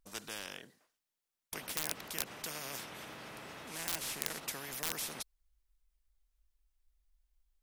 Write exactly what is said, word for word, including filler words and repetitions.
of the day. We can't get uh, Nash here to reverse and